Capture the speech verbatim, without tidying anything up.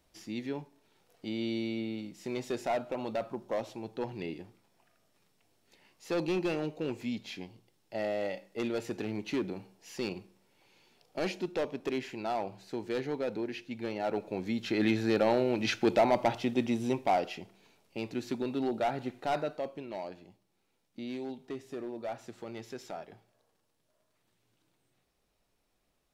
possível e, se necessário, para mudar para o próximo torneio. Se alguém ganhou um convite, é, ele vai ser transmitido? Sim. Antes do top três final, se houver jogadores que ganharam o convite, eles irão disputar uma partida de desempate entre o segundo lugar de cada top nove e o terceiro lugar, se for necessário.